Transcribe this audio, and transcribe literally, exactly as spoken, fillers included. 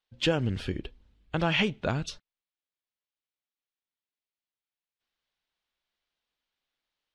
German food, and I hate that.